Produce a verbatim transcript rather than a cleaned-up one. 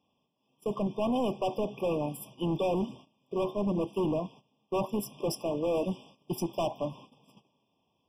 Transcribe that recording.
Se compone de cuatro pruebas: indol, rojo de metilo, rojis proscawer y citrato.